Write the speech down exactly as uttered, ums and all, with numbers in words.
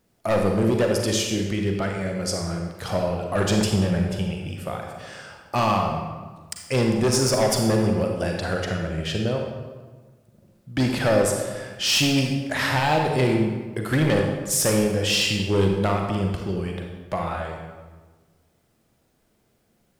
of a movie that was distributed by Amazon called Argentina nineteen eighty-five. Um, and this is ultimately what led to her termination, though, because she had a agreement saying that she would not be employed by